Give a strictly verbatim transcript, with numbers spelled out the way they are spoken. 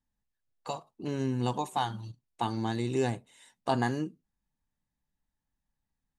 ก็อืมเราก็ฟังฟังมาเรื่อยๆตอนนั้น